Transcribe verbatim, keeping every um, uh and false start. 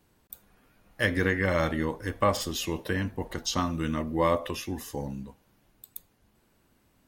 È gregario e passa il suo tempo cacciando in agguato sul fondo.